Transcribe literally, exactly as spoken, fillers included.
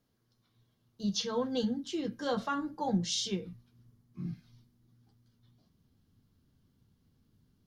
以求凝聚各方共识